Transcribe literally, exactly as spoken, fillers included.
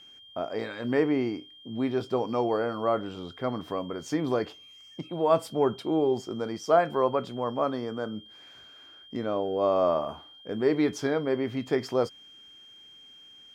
Uh, and maybe we just don't know where Aaron Rodgers is coming from, but it seems like he wants more tools, and then he signed for a bunch of more money, and then, you know, uh, and maybe it's him. Maybe if he takes less